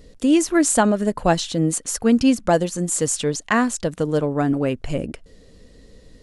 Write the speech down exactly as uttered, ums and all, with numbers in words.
These were some of the questions Squinty's brothers and sisters asked of the little runaway pig.